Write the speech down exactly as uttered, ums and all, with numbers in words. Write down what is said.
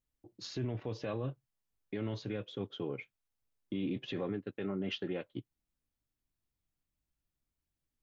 Se não fosse ela, eu não seria a pessoa que sou hoje. E, e possivelmente até não nem estaria aqui.